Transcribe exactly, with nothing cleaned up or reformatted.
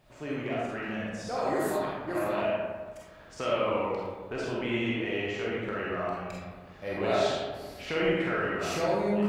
Hopefully we got three minutes. No, you're fine. You're fine. Right. So this will be a show you curry ramen. Hey, which show you curry ramen. Show you